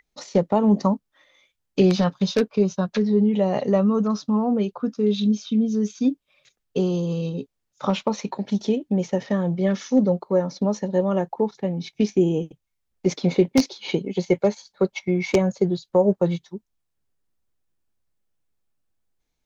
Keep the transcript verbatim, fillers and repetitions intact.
il y a pas longtemps. Et j'ai l'impression que c'est un peu devenu la, la mode en ce moment. Mais écoute, euh, je m'y suis mise aussi. Et franchement, c'est compliqué, mais ça fait un bien fou. Donc ouais, en ce moment, c'est vraiment la course, la muscu, c'est c'est ce qui me fait le plus kiffer. Je sais pas si toi, tu fais un de ces deux sports ou pas du tout.